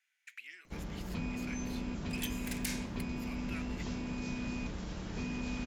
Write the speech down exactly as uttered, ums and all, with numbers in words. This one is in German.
Spiel, was nicht so ist, sondern